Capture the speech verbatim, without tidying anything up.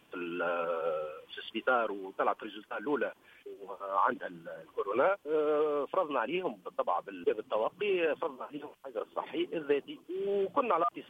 في السبيطار وطلعت الريزلتا الاولى وعندها الكورونا، فرضنا عليهم بالطبع بالتوقي، فرضنا عليهم الحجر الصحي الذاتي، وكنا على اتصال